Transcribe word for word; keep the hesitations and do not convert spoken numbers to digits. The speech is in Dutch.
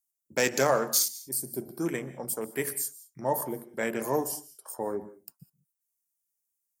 Bij darts is het de bedoeling om zo dicht mogelijk bij de roos te gooien.